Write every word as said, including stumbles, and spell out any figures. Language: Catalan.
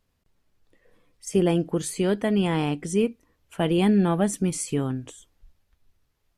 Si la incursió tenia èxit, farien noves missions.